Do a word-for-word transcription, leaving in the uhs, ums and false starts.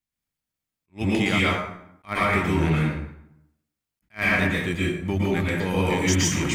Lukija Ari Turunen. Äänitetty Bugnet Oy Studio.